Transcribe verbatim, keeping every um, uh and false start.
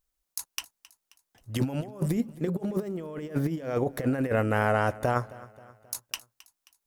Jumamothi nĩguo mũthenya ũrĩa thiaga gũkenanĩra na arata.